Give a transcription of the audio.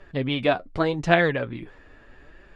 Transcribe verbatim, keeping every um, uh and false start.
Maybe he got plain tired of you.